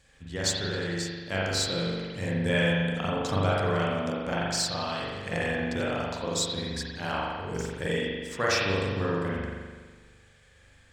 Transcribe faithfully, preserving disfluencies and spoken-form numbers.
yesterday's episode, and then I'll come back around on the backside and uh, close things out with a fresh look at where we're going to